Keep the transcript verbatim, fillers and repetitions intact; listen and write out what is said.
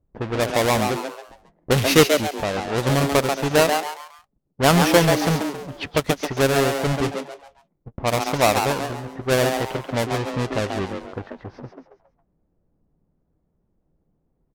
lira falandı. Dehşet bir para. O zaman parasıyla yanlış olmasın iki paket sigara yakın bir parası vardı. Biz sigarayı oturup muhabbet etmeyi tercih ediyorduk açıkçası.